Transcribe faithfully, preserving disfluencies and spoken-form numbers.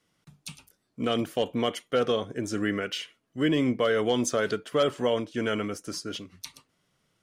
Nunn fought much better in the rematch, winning by a one-sided twelve round unanimous decision.